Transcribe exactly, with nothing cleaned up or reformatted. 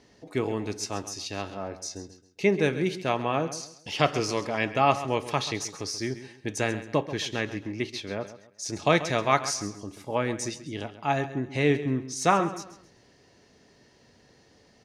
gerundet zwanzig Jahre alt sind. Kinder wie ich damals, ich hatte sogar ein Darth Maul Faschingskostüm mit seinem doppelschneidigen Lichtschwert, sind heute erwachsen und freuen sich, ihre alten Helden samt